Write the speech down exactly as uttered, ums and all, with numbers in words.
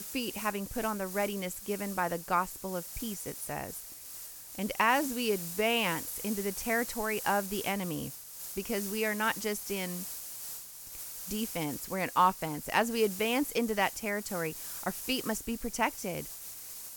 feet, having put on the readiness given by the gospel of peace, it says. And as we advance into the territory of the enemy, because we are not just in defense, we're in offense. As we advance into that territory, our feet must be protected.